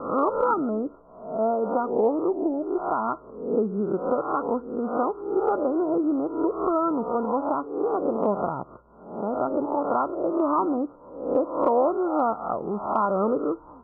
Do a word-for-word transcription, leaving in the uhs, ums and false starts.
Normalmente, é de acordo com o que está regido na Constituição e também no regimento do plano, quando você assina aquele contrato. Né? Então, aquele contrato tem que realmente ter todos os parâmetros